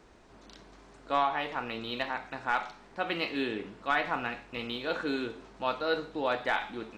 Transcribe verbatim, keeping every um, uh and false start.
ก็ให้ทำในนี้นะครับนะครับถ้าเป็นอย่างอื่นก็ให้ทำในนี้ก็คือมอเตอร์ทุกตัวจะหยุด